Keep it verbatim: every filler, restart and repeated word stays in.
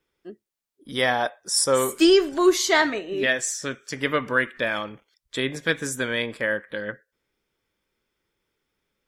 Yeah, so... Steve Buscemi! Yes, so to give a breakdown, Jaden Smith is the main character.